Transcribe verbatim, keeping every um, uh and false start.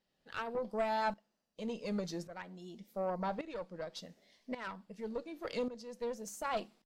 I will grab any images that I need for my video production. Now, if you're looking for images, there's a site